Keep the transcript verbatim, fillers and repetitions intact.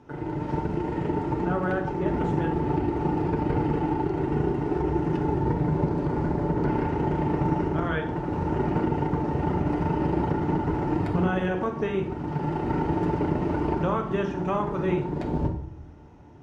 Now we're actually getting the spin. Alright. When I uh, put the dog dish on top of the